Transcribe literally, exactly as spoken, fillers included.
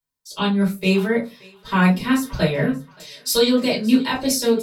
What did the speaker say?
on your favorite podcast player so you'll get new episodes